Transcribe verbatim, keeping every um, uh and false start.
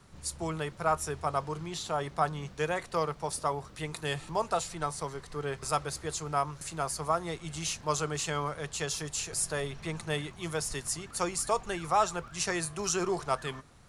wspólnej pracy pana burmistrza i pani dyrektor powstał piękny montaż finansowy, który zabezpieczył nam finansowanie i dziś możemy się cieszyć z tej pięknej inwestycji. Co istotne i ważne, dzisiaj jest duży ruch na tym